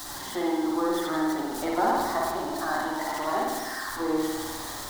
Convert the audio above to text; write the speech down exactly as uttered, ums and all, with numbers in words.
the worst renting ever happening uh, in Adelaide, with